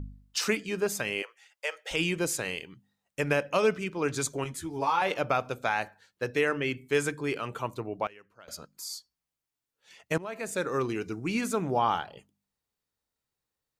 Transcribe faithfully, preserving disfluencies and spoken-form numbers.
treat you the same and pay you the same, and that other people are just going to lie about the fact that they are made physically uncomfortable by your presence. And like I said earlier, the reason why